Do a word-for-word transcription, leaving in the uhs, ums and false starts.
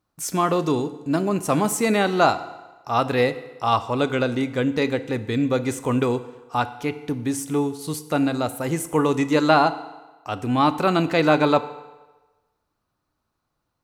ಸ್ ಮಾಡೋದು ನಂಗೊಂದ್ ಸಮಸ್ಯೆನೇ ಅಲ್ಲ, ಆದ್ರೆ ಆ ಹೊಲಗಳಲ್ಲಿ ಗಂಟೆಗಟ್ಲೆ ಬೆನ್ ಬಗ್ಗಿಸ್ಕೊಂಡು ಆ ಕೆಟ್ಟ್ ಬಿಸ್ಲು, ಸುಸ್ತನ್ನೆಲ್ಲ ಸಹಿಸ್ಕೊಳ್ಳೋದಿದ್ಯಲ್ಲ, ಅದ್ ಮಾತ್ರ ನನ್ ಕೈಲಾಗಲ್ಲ.